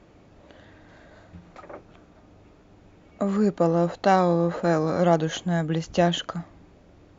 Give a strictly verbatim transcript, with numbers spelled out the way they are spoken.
выпала в tower of hell радужная блестяшка